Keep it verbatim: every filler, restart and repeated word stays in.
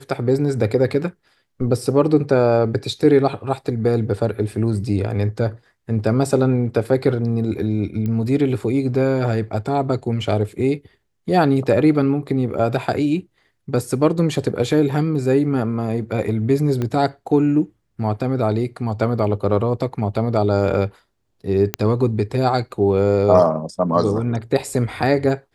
تفتح بيزنس ده كده كده. بس برضو انت بتشتري راح- راحة البال بفرق الفلوس دي. يعني انت انت مثلا انت فاكر ان ال- ال- المدير اللي فوقيك ده هيبقى تعبك ومش عارف ايه. يعني تقريبا ممكن يبقى ده حقيقي. بس برضو مش هتبقى شايل هم زي ما ما يبقى البيزنس بتاعك كله معتمد عليك، معتمد على قراراتك، معتمد على التواجد بتاعك و... اه فاهم و... قصدك. وانك تحسم حاجة.